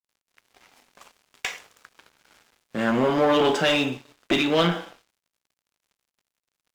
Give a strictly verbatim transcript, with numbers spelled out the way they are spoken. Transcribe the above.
And one more little tiny bitty one.